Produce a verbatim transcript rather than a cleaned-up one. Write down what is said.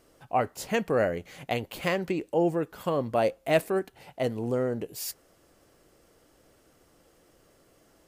are temporary and can be overcome by effort and learned skills.